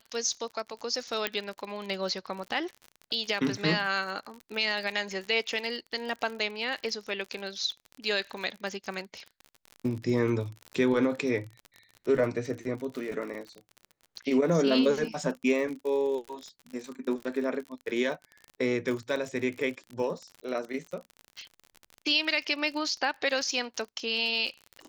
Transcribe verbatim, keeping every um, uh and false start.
pues poco a poco se fue volviendo como un negocio como tal y ya pues me Ujú. da, me da ganancias. De hecho, en el, en la pandemia eso fue lo que nos dio de comer, básicamente. Entiendo. Qué bueno que durante ese tiempo tuvieron eso. Y bueno, hablando de Sí, pasatiempos, de eso que te gusta que es la repostería, eh, ¿te gusta la serie Cake Boss? ¿La has visto? sí, mira que me gusta, pero siento que